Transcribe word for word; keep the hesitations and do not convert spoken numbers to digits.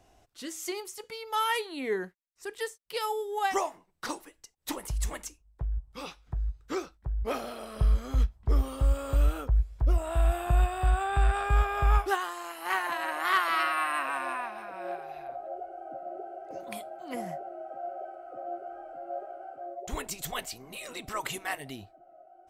Just seems to be my year. So just go away. Wrong! COVID twenty twenty. twenty twenty nearly broke humanity.